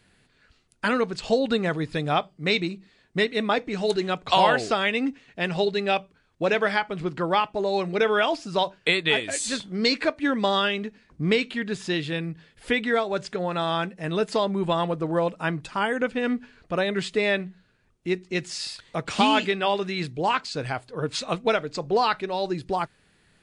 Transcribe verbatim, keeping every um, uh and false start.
I don't know if it's holding everything up. Maybe. Maybe it might be holding up Carr oh. signing and holding up whatever happens with Garoppolo and whatever else is all. It is. I, I just make up your mind, make your decision, figure out what's going on, and let's all move on with the world. I'm tired of him, but I understand it. It's a cog he, in all of these blocks that have to, or it's, whatever. It's a block in all these blocks.